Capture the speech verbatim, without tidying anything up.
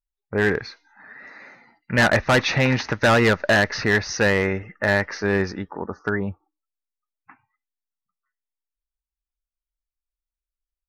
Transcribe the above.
There it is. Now if I change the value of x here, say x is equal to three,